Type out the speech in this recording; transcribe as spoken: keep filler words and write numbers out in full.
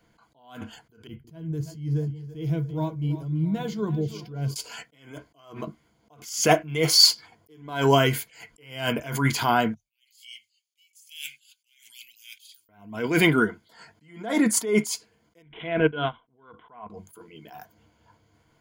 on the Big Ten this season. They have brought me immeasurable stress and um, upsetness in my life, and every time he beats them, I run laps around my living room. The United States and Canada were a problem for me, Matt.